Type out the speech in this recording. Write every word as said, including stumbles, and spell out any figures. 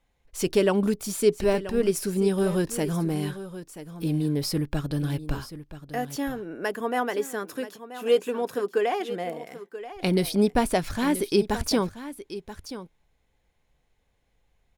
c'est qu'elle engloutissait peu à peu les souvenirs heureux de sa grand-mère. Amy ne se le pardonnerait pas. Ah tiens, ma grand-mère m'a laissé un truc. Je voulais te le montrer au collège, mais... Elle ne finit pas sa phrase et partit en...